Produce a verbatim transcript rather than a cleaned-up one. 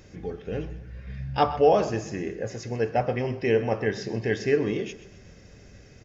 importante. Após esse, essa segunda etapa, vem um, ter, uma terceiro, um terceiro eixo,